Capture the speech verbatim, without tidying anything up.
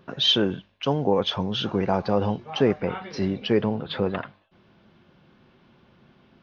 是中国城市轨道交通最北及最东的车站。